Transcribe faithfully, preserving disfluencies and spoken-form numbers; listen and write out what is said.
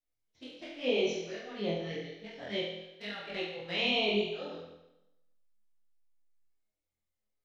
Fíjate que sí pueden morir hasta de tristeza, de, de no querer comer y todo.